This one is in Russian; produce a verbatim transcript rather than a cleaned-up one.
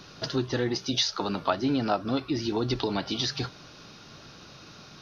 жертвой террористического нападения на одной из его дипломатических